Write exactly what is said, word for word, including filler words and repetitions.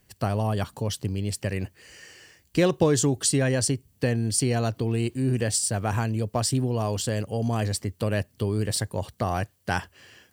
tai laajahkosti ministerin kelpoisuuksia ja sitten siellä tuli yhdessä vähän jopa sivulauseen omaisesti todettu yhdessä kohtaa, että